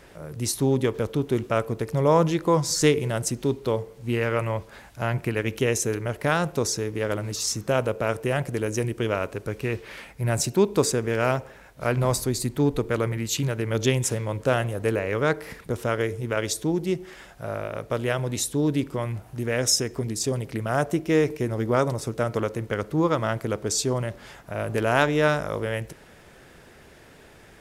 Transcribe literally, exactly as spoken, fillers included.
eh, di studio per tutto il parco tecnologico, se innanzitutto vi erano anche le richieste del mercato, se vi era la necessità da parte anche delle aziende private, perché innanzitutto servirà al nostro Istituto per la Medicina d'Emergenza in Montagna dell'EURAC per fare i vari studi. Uh, parliamo di studi con diverse condizioni climatiche che non riguardano soltanto la temperatura ma anche la pressione uh, dell'aria, ovviamente.